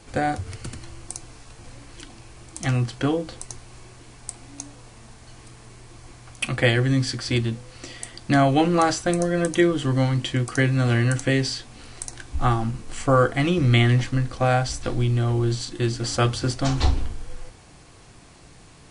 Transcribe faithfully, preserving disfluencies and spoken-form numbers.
that. And let's build. Okay, everything succeeded. Now, one last thing we're going to do is we're going to create another interface um, for any management class that we know is, is a subsystem.